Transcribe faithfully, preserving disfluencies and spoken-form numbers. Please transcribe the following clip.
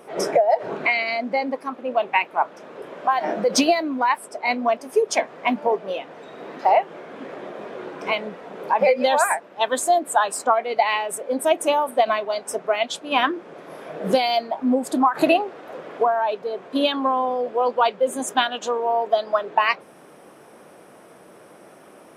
It's good. And then the company went bankrupt. But the G M left and went to Future and pulled me in. Okay. And I've Here been there are. ever since. I started as inside sales, then I went to branch P M, then moved to marketing, where I did P M role, worldwide business manager role, then went back